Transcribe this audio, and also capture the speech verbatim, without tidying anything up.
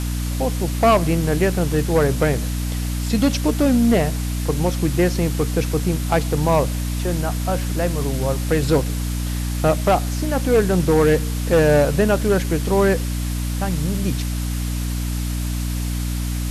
ose Pavlin në letrën drejtuar Hebrejve. Si do të shpëtojmë ne, për të mos kujdesemi për këtë shpëtim aq të madh që na është lajmëruar prej Zotit. Pra, si natyra lëndore dhe natyra shpirtërore ka një ligj.